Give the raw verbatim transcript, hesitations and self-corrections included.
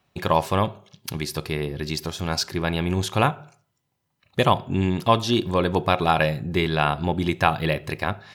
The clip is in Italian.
microfono, visto che registro su una scrivania minuscola. Però mh, oggi volevo parlare della mobilità elettrica